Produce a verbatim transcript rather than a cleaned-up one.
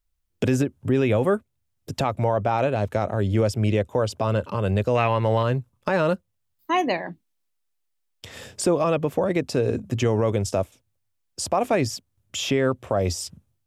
But is it really over? To talk more about it, I've got our U S media correspondent, Anna Nicolaou, on the line. Hi, Anna. Hi there. So, Anna, before I get to the Joe Rogan stuff, Spotify's share price